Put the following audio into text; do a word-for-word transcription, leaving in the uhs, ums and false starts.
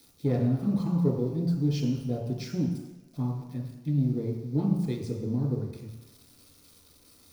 He had an unconquerable intuition that the truth, uh, at any rate, one phase of the Margaret case,